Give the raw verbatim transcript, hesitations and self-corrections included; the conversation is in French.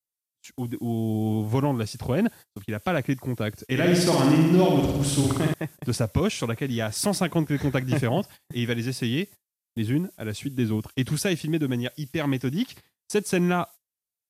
au, au volant de la Citroën, sauf qu'il n'a pas la clé de contact. Et là, il sort un énorme trousseau de sa poche sur laquelle il y a cent cinquante clés de contact différentes et il va les essayer les unes à la suite des autres. Et tout ça est filmé de manière hyper méthodique. Cette scène-là,